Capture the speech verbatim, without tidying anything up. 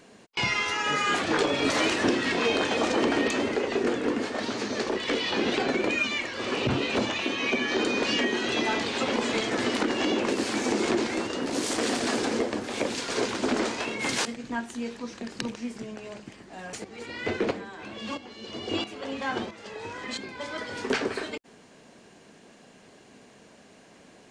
пятнадцать лет кошка срок жизни у нее. Третьего недавно.